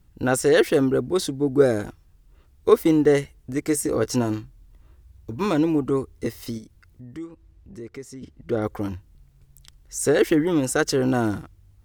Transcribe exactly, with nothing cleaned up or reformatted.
Na se yehwe mbrebo su bogu a ofinde dikesi ochnan obama no mudo efi du dekesi du akron. Se yehwe wi mensa kire na